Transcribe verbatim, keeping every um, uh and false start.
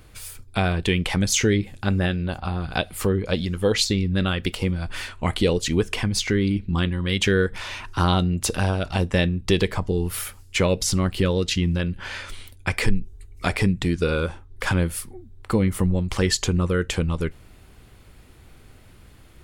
Uh, doing chemistry, and then uh, at, for at university, and then I became a archaeology with chemistry minor major, and uh, I then did a couple of jobs in archaeology, and then I couldn't I couldn't do the kind of going from one place to another to another